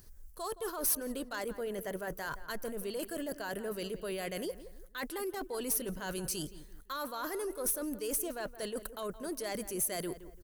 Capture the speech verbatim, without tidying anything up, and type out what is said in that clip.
Court house నుండి పారిపోయిన తర్వాత అతను విలేకరుల కారులో వెళ్లిపోయాడని అట్లాంటా పోలీసులు భావించి ఆ వాహనం కోసం దేశవ్యాప్త లుక్ అవుట్ను జారీ చేశారు.